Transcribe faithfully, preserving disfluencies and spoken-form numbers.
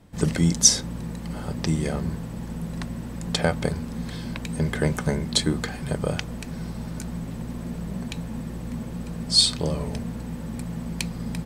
the beats, uh, the um, tapping and crinkling to kind of a slow